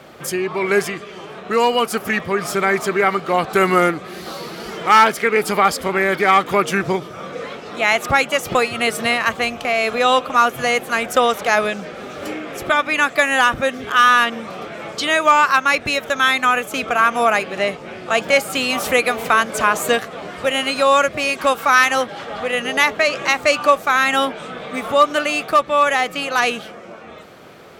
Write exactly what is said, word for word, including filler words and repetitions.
But Lizzie, we all want the three points tonight and we haven't got them, and ah, it's going to be a tough ask for me, the hard quadruple. Yeah, it's quite disappointing, isn't it? I think uh, we all come out of there tonight thoughts going, it's probably not going to happen, and do you know what, I might be of the minority, but I'm alright with it. Like, this team's friggin' fantastic. We're in a European Cup final, we're in an F A, F A Cup final, we've won the League Cup already, like,